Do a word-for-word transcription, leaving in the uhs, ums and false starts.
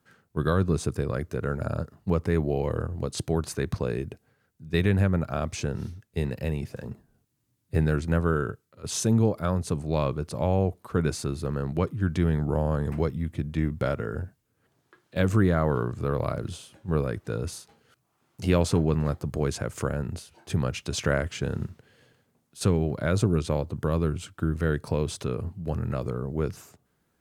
regardless if they liked it or not, what they wore, what sports they played. They didn't have an option in anything. And there's never a single ounce of love. It's all criticism and what you're doing wrong and what you could do better. Every hour of their lives were like this. He also wouldn't let the boys have friends, too much distraction. So as a result, the brothers grew very close to one another with